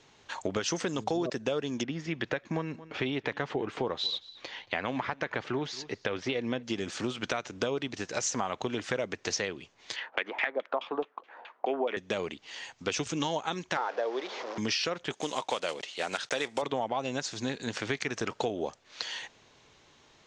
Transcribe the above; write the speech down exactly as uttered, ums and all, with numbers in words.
وبشوف ان قوة بالظبط. الدوري الانجليزي بتكمن في تكافؤ الفرص. يعني هم حتى كفلوس، التوزيع المادي للفلوس بتاعة الدوري بتتقسم على كل الفرق بالتساوي، فدي حاجة بتخلق قوة للدوري. بشوف ان هو امتع دوري، مش شرط يكون اقوى دوري. يعني اختلف برضو مع بعض الناس في في فكرة القوة.